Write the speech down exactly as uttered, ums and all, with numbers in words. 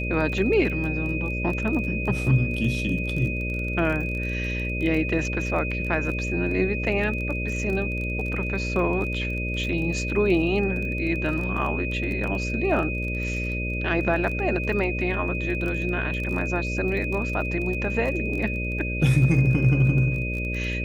Eu admiro, mas eu não dou conta, não. Que chique. É. E aí tem esse pessoal que faz a piscina livre e tem a piscina, o professor te, te instruindo e dando aula e te auxiliando. Aí vale a pena. Também tem aula de hidroginástica, mas acho que você não ia gostar. Tem muita velhinha.